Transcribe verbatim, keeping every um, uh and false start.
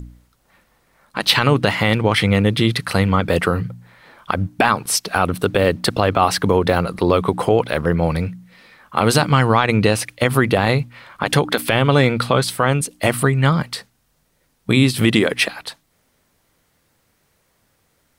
I channeled the hand-washing energy to clean my bedroom. I bounced out of the bed to play basketball down at the local court every morning. I was at my writing desk every day. I talked to family and close friends every night. We used video chat.